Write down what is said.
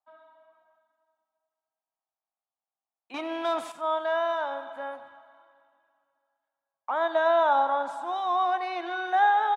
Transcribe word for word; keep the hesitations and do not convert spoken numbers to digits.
إن الصلاة على رسول الله